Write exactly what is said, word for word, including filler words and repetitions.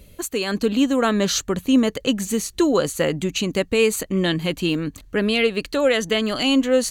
Të janë të lidhura me shpërthimet ekzistuese dyqind e pesë nën hetim. Premieri Victoria's Daniel Andrews